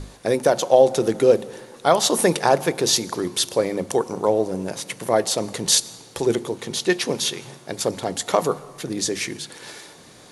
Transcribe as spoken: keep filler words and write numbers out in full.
I think that's all to the good. I also think advocacy groups play an important role in this to provide some cons- political constituency and sometimes cover for these issues.